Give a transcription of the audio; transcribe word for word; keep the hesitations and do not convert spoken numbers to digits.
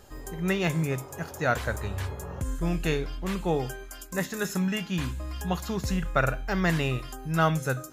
एक नई अहमियत इख्तियार कर गई, क्योंकि उनको नेशनल असम्बली की मखसूस सीट पर एम एन ए नामजद